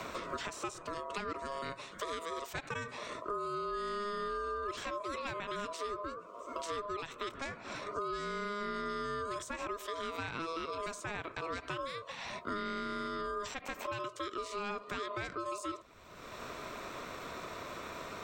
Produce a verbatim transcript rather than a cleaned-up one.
حسسك دورها في هذه الفترة، والحمد لله معناها تجيبوا تجيبوا الحقيقة وسهروا في هذا المسار الوطني وحققنا نتائج طيبة ومزيد.